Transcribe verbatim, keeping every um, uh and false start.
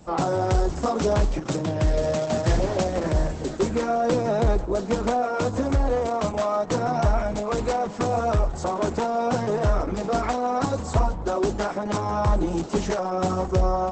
عاد فرقك اثنين دقايق وقفت من يوم وداني وقفت صارت ايام بعد صدى وتحناني تشابه